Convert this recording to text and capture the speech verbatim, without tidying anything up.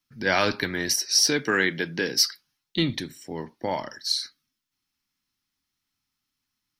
The alchemists separate the disc into four parts.